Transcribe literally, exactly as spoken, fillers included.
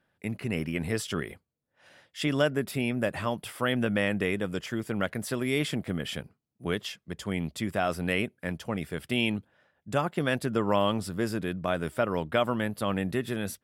in Canadian history. She led the team that helped frame the mandate of the Truth and Reconciliation Commission, which, between two thousand eight and twenty fifteen, documented the wrongs visited by the federal government on Indigenous